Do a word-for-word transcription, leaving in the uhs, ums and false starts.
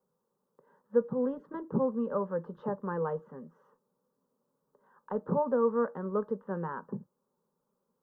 The policeman pulled me over to check my license. I pulled over and looked at the map.